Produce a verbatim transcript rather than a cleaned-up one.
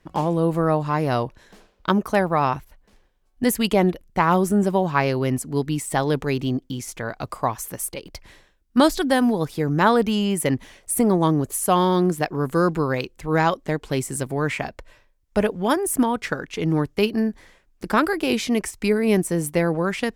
all over Ohio. I'm Claire Roth. This weekend, thousands of Ohioans will be celebrating Easter across the state. Most of them will hear melodies and sing along with songs that reverberate throughout their places of worship. But at one small church in North Dayton, the congregation experiences their worship